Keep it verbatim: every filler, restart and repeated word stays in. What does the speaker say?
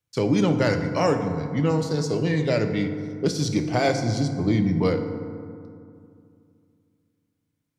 So we don't got to be arguing. You know what I'm saying? So we ain't got to be, let's just get past this. Just believe me. But